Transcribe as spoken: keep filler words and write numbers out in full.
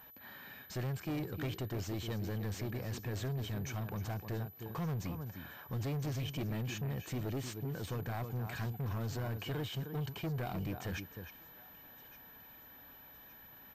Zelensky richtete sich im Sender C B S persönlich an Trump und sagte, kommen Sie und sehen Sie sich die Menschen, Zivilisten, Soldaten, Krankenhäuser, Kirchen und Kinder an, die zerstört